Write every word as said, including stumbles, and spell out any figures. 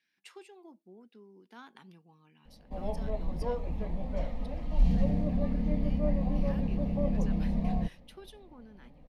초중고 모두 다 남녀공학을 나왔어요. 여자 여자 그런데 대학이 왜 여자만 초중고는 아니고